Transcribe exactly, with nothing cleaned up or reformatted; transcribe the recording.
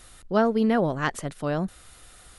Well, we know all that, said Foyle.